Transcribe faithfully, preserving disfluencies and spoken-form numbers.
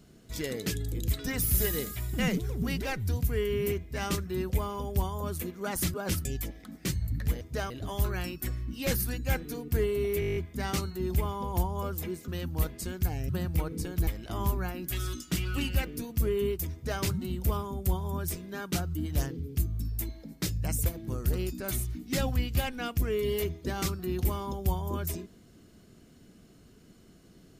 It's this city. Hey, we got to break down the walls with Ras Ras meat. Down, alright. Yes, we got to break down the walls with Memo tonight. Memo tonight, alright. We got to break down the walls in a Babylon that separate us. Yeah, we gonna break down the walls in